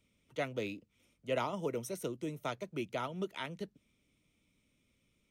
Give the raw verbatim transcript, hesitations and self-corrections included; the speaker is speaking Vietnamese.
trang bị. Do đó, hội đồng xét xử tuyên phạt các bị cáo mức án thích